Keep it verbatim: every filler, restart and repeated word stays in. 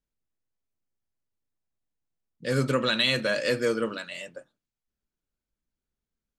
Es de otro planeta, es de otro planeta.